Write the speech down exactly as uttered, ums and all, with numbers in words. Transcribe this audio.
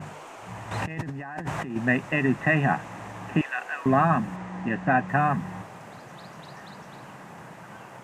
Edom Yazdi me Eduteha, Kila Olam, Yasatam.